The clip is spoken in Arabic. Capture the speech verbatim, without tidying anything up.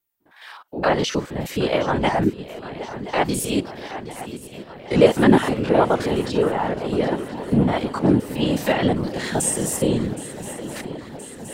وقاعدة أشوف في أيضا دعم قاعد يزيد اللي أتمنى حق الرياضة الخليجية والعربية إنه يكون في فعلا متخصصين